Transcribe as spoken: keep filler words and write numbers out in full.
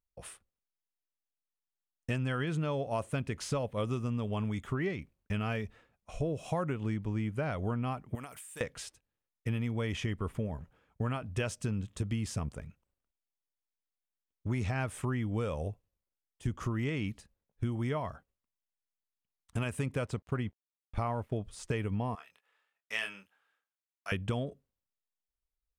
And there is no authentic self other than the one we create. And I wholeheartedly believe that. We're not we're not fixed in any way, shape, or form. We're not destined to be something. We have free will to create who we are. And I think that's a pretty powerful state of mind. And I don't